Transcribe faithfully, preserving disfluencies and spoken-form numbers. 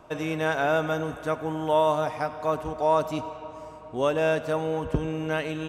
الذين آمنوا اتقوا الله حق تقاته ولا تموتن إلا